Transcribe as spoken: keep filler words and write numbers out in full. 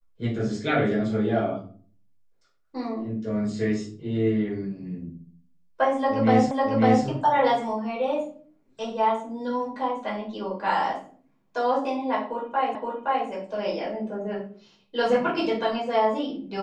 Y entonces, claro, ella nos odiaba. Mm. Entonces, em, Pues lo que un pasa, mes, lo que un pasa es que eso, para las mujeres, ellas nunca están equivocadas. Todos tienen la culpa, excepto ellas. Entonces, lo sé porque yo también soy así.